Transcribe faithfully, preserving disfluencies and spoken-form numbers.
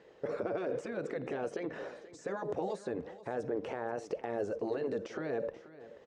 Two, it's good casting. Sarah Paulson has been cast as Linda Tripp.